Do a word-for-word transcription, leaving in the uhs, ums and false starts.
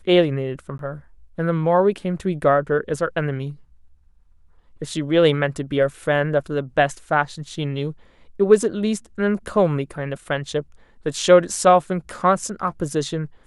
alienated from her, and the more we came to regard her as our enemy. If she really meant to be our friend after the best fashion she knew, it was at least an uncomely kind of friendship that showed itself in constant opposition